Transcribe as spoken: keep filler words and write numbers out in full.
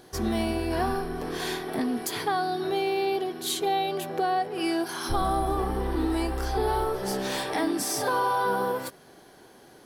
Me up and tell me to change, but you hold me close and soft.